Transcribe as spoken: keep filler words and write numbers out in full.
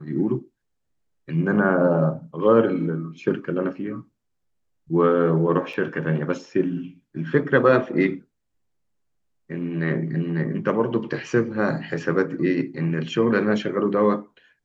بيقولوا ان انا اغير ال- الشركه اللي انا فيها و- واروح شركه تانية. بس ال- الفكره بقى في ايه؟ ان ان انت برضو بتحسبها حسابات ايه، ان الشغل اللي انا شغاله دوت